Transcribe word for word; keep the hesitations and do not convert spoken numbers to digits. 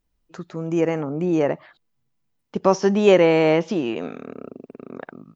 tutto un dire e non dire. Ti posso dire, sì, mhmm,